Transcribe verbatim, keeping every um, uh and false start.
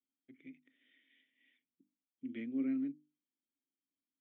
Okey. Vengo realmente